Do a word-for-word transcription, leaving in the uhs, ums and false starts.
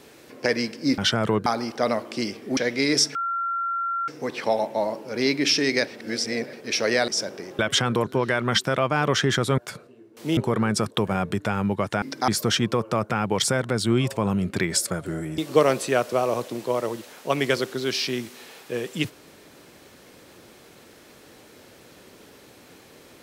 Pedig itt állítanak ki úgy egész, hogyha a régiséget, üzén és a jellegzetét. Lep Sándor polgármester a város és az önkormányzat további támogatást biztosította a tábor szervezőit, valamint résztvevőit. Garanciát vállalhatunk arra, hogy amíg ez a közösség itt